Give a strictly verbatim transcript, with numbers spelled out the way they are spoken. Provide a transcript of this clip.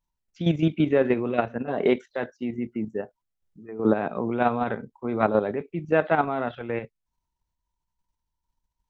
Cheesy pizza যেগুলো আছে না, এক্সট্রা চিজি পিজা যেগুলা, ওগুলা আমার খুবই ভালো লাগে। পিৎজাটা আমার আসলে